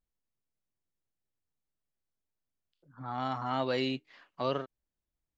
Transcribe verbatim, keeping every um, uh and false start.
हाँ हाँ भाई। और